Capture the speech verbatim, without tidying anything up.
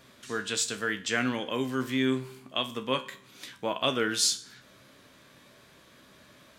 were just a very general overview of the book, while others